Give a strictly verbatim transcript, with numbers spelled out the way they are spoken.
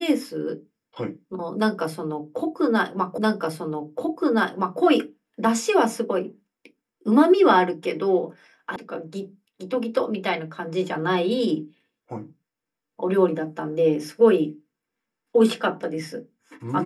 ケースはい。の、なんかその濃くない、ま、なんかその濃くない、ま、濃い、出汁はすごい旨味はあるけど、あとかギギトギトみたいな感じじゃないはい。お料理だったんで、すごい美味しかったです。うーあ